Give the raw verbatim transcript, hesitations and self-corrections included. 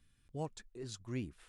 What is grief?